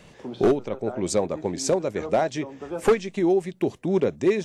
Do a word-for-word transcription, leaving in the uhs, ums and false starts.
Outra conclusão da Comissão da Verdade foi de que houve tortura desde